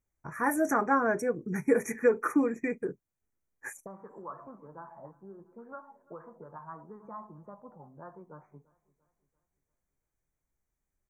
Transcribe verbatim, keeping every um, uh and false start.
孩子长大了就没有这个顾虑了。但是我是觉得孩子，就是说，我是觉得哈，一个家庭在不同的这个时